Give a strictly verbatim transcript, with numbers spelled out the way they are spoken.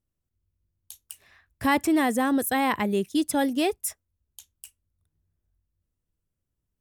Ka tuna za mu tsaya a Lekki Toll Gate?